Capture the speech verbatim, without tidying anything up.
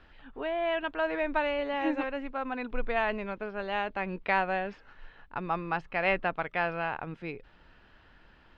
Ué, un aplaudiment per elles, a veure si poden venir el proper any, i nosaltres allà tancades, amb, amb mascareta per casa, en fi.